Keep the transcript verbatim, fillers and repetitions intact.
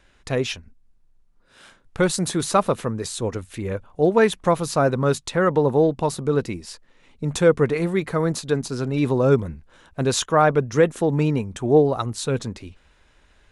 Persons who suffer from this sort of fear always prophesy the most terrible of all possibilities, interpret every coincidence as an evil omen, and ascribe a dreadful meaning to all uncertainty.